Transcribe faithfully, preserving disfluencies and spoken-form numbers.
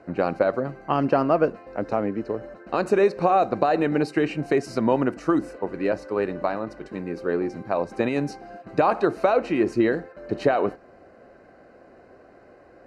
I'm Jon Favreau. I'm John Levitt. I'm Tommy Vitor. On today's pod, the Biden administration faces a moment of truth over the escalating violence between the Israelis and Palestinians. Doctor Fauci is here to chat with